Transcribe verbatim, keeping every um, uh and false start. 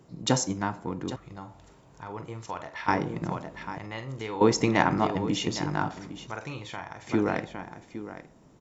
just enough will do, you know. I won't aim for that high, you know, that high. And then they always think that I'm not ambitious enough. But the thing is, right, I feel right, right, I feel right.